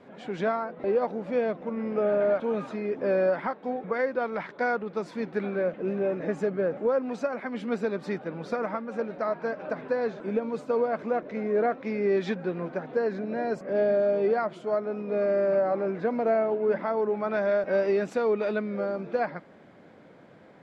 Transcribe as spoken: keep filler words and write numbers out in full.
شجاع يأخذ فيها كل تونسي حقه بعيد عن الحقاد وتصفية الحسابات. والمصالحة مش مسألة بسيطة، المصالحة مسألة تحتاج إلى مستوى أخلاقي راقي جدا، وتحتاج الناس يعفسوا على على الجمرة ويحاولوا معناها ينسوا الألم متاعهم.